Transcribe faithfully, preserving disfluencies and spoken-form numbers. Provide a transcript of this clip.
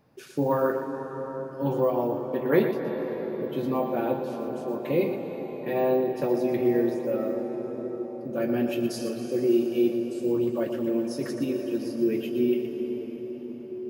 four overall bitrate, which is not bad for four K. And it tells you here's the dimensions, so thirty-eight forty by twenty-one sixty, which is U H D.